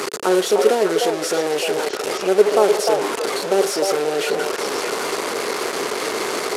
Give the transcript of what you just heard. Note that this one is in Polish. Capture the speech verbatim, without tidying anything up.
Ależ od raju, że mi zależy. Nawet bardzo, bardzo zależy.